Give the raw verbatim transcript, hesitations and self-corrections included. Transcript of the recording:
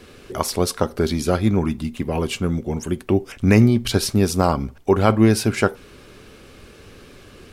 a Slezska, kteří zahynuli díky válečnému konfliktu, není přesně znám. Odhaduje se však